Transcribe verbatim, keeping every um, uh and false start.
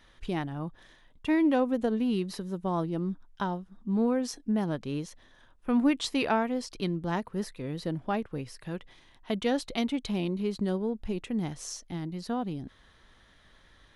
piano, turned over the leaves of the volume of Moore's Melodies, from which the artist in black whiskers and white waistcoat had just entertained his noble patroness and his audience.